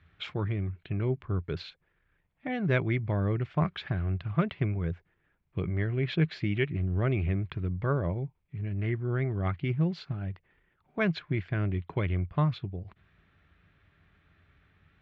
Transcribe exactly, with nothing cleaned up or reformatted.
for him to no purpose, and that we borrowed a foxhound to hunt him with, but merely succeeded in running him to the burrow in a neighboring rocky hillside, whence we found it quite impossible